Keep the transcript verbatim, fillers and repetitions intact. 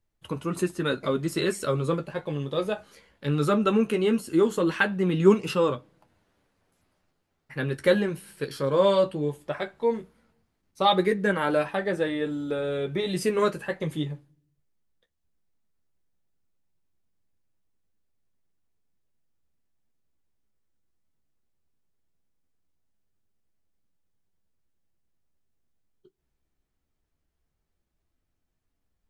كنترول سيستم او دي سي اس او نظام التحكم المتوزع. النظام ده ممكن يمس يوصل لحد مليون اشاره. احنا بنتكلم في اشارات وفي تحكم صعب جدا على حاجه زي البي ال سي ان هو تتحكم فيها.